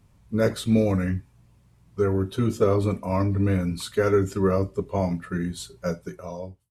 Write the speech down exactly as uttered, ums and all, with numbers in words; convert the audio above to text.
Next morning, there were two thousand armed men scattered throughout the palm trees at the Al